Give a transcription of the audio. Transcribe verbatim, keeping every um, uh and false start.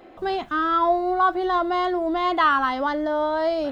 ไม่เอารอบที่แล้วแม่รู้แม่ด่าหลายวันเลย